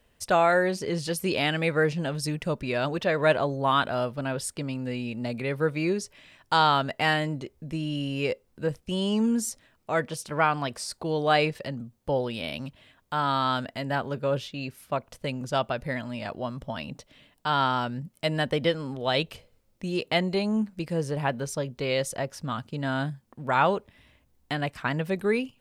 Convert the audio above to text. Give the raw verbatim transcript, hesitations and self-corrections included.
Stars is just the anime version of Zootopia, which I read a lot of when I was skimming the negative reviews. Um, and the the themes are just around like school life and bullying. Um, and that Legoshi fucked things up apparently at one point. Um, and that they didn't like the ending because it had this like Deus Ex Machina route. And I kind of agree.